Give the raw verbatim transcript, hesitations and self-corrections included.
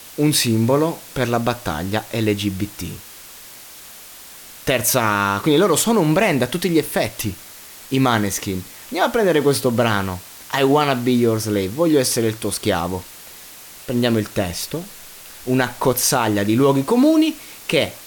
un simbolo per la battaglia L G B T. Terza, quindi loro sono un brand a tutti gli effetti, i Maneskin. Andiamo a prendere questo brano, I Wanna Be Your Slave, voglio essere il tuo schiavo. Prendiamo il testo, una cozzaglia di luoghi comuni che